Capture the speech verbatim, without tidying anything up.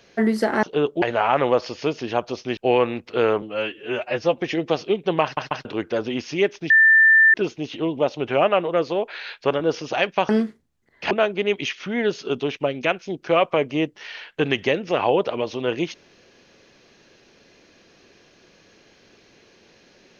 Analyseart. Äh, keine Ahnung, was das ist. Ich habe das nicht. Und ähm, äh, als ob mich irgendwas, irgendeine Macht, Macht drückt. Also ich sehe jetzt nicht, das ist nicht irgendwas mit Hörnern oder so, sondern es ist einfach unangenehm. Ich fühle es, äh, durch meinen ganzen Körper geht äh, eine Gänsehaut, aber so eine richtig